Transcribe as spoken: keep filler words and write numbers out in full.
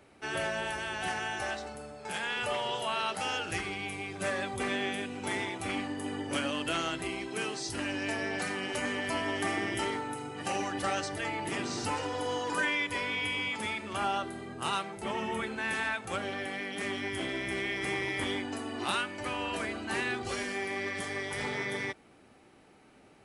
And oh, I believe that when we meet, well done, he will say, for trusting his soul redeeming love, I'm going that way. I'm going that way.